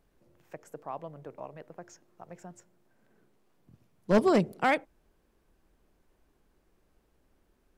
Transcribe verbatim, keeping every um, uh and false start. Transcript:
fix the problem and don't automate the fix. That makes sense. Lovely. All right.